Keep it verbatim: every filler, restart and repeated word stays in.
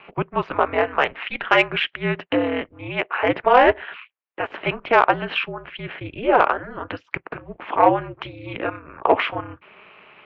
Rhythmus immer mehr in meinen Feed reingespielt. Äh, nee, halt mal. Das fängt ja alles schon viel, viel eher an und es gibt genug Frauen, die ähm, auch schon